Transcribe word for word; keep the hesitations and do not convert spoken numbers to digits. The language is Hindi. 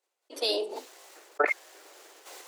थी।